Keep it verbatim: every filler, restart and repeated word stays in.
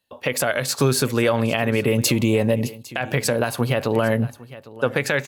Pixar exclusively only animated in two D, and then at Pixar, that's when he had to learn. So Pixar